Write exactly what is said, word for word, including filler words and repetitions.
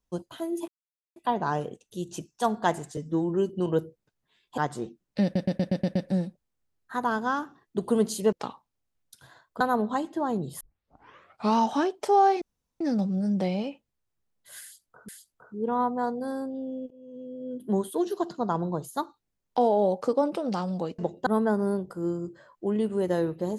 탄 색깔 나기 직전까지 이제 노릇노릇 해가지 응, 응, 응, 응, 응, 응. 하다가 너 그러면 집에 그 하나면 화이트 와인이 있어. 아, 화이트 와인은 없는데. 그러면은 뭐 소주 같은 거 남은 거 있어? 어, 어, 그건 좀 남은 거 있어. 먹다 그러면은 그 올리브에다 이렇게 해서